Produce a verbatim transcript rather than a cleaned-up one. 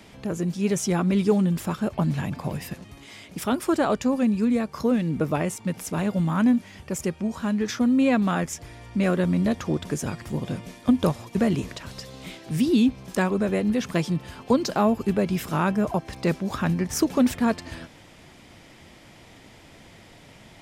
Da sind jedes Jahr millionenfache Online-Käufe. Die Frankfurter Autorin Julia Krön beweist mit zwei Romanen, dass der Buchhandel schon mehrmals mehr oder minder totgesagt wurde und doch überlebt hat. Wie? Darüber werden wir sprechen und auch über die Frage, ob der Buchhandel Zukunft hat